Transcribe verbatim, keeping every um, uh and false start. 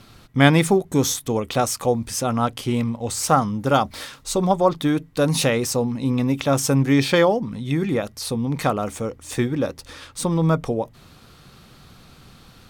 Men i fokus står klasskompisarna Kim och Sandra som har valt ut en tjej som ingen i klassen bryr sig om, Juliet, som de kallar för Fulet, som de är på.